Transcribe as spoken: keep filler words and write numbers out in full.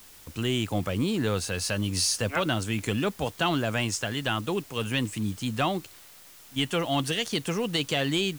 Play et compagnie, là, ça, ça n'existait pas dans ce véhicule-là. Pourtant, on l'avait installé dans d'autres produits Infiniti. Donc, il est, on dirait qu'il est toujours décalé